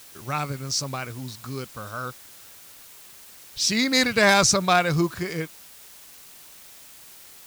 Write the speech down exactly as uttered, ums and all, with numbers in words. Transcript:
rather than somebody who's good for her. She needed to have somebody who could